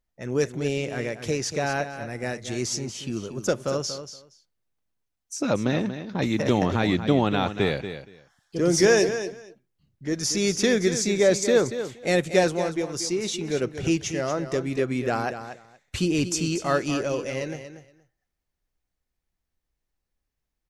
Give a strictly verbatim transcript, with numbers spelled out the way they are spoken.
And with me, I got K Scott and I got Jason Hewlett. What's up, fellas? What's up, man? How you doing? How you doing out there? Doing good. Good to see you too. Good to see you guys too. And if you guys want to be able to see us, you can go to Patreon, w w w dot patreon